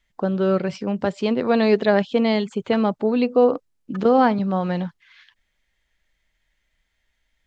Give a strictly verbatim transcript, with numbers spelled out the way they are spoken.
cuando recibo un paciente. Bueno, yo trabajé en el sistema público dos años más o menos.